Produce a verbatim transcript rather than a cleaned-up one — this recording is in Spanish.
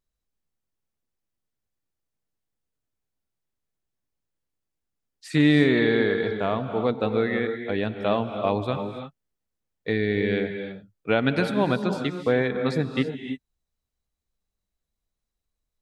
Sí, eh, estaba un poco al tanto de que había entrado en pausa. Eh, Realmente en su momento sí fue, no sentí